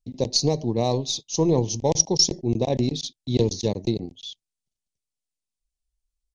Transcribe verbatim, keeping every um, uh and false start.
hàbitats naturals són els boscos secundaris i els jardins.